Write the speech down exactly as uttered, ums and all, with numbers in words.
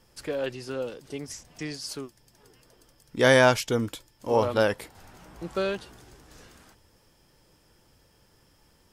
diese Dings, dieses zu... Ja, ja, stimmt. Oh, ähm, lag. Umfeld.